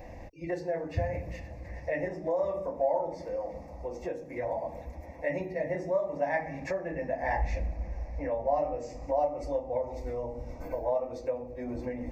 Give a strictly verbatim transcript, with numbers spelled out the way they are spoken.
He just never changed. And his love for Bartlesville was just beyond. And he and his love was act. He turned it into action. You know, a lot of us, a lot of us love Bartlesville. A lot of us don't do as many